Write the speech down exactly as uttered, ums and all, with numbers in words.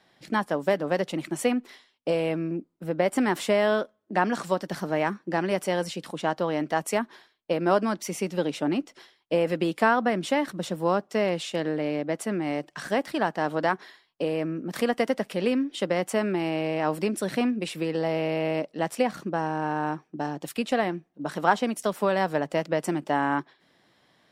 נכנס, עובד, עובדת שנכנסים, ובעצם מאפשר גם לחוות את החוויה, גם לייצר איזושהי תחושת אוריינטציה, מאוד מאוד בסיסית וראשונית, ובעיקר בהמשך, בשבועות של בעצם אחרי תחילת העבודה, מתחיל לתת את הכלים שבעצם העובדים צריכים בשביל להצליח בתפקיד שלהם, בחברה שהם יצטרפו אליה, ולתת בעצם את ה...